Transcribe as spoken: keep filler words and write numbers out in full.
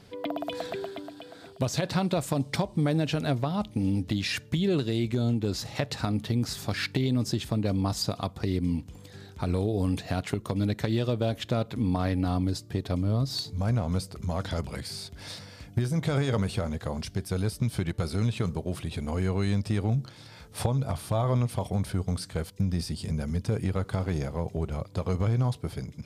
Was Headhunter von Top-Managern erwarten, die Spielregeln des Headhuntings verstehen und sich von der Masse abheben. Hallo und herzlich willkommen in der Karrierewerkstatt. Mein Name ist Peter Mörs. Mein Name ist Marc Halbrichs. Wir sind Karrieremechaniker und Spezialisten für die persönliche und berufliche Neuorientierung von erfahrenen Fach- und Führungskräften, die sich in der Mitte ihrer Karriere oder darüber hinaus befinden.